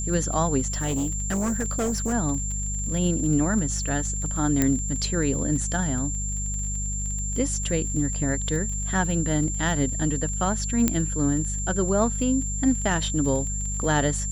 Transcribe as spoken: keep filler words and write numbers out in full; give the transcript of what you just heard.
who was always tidy and wore her clothes well, laying enormous stress upon their material and style. This trait in her character having been added under the fostering influence of the wealthy and fashionable Gladys